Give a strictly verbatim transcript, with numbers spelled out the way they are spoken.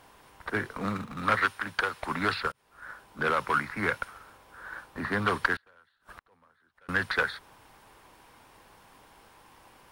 un, una réplica curiosa de la policía, diciendo que esas tomas están hechas